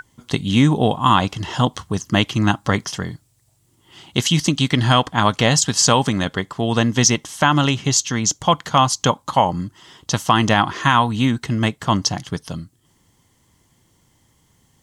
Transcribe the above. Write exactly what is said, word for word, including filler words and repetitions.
that you or I can help with making that breakthrough. If you think you can help our guests with solving their brick wall, then visit family histories podcast dot com to find out how you can make contact with them.